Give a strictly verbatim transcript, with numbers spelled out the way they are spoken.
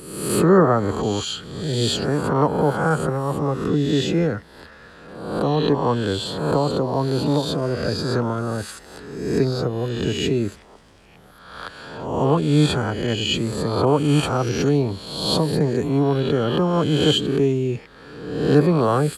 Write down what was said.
Survivor course history, a lot more happened after my previous year. God did wonders. God did wonders in lots of other places in my life. Things I wanted to achieve. I want you to have, be able to achieve things. I want you to have a dream. Something that you want to do. I don't want you just to be living life,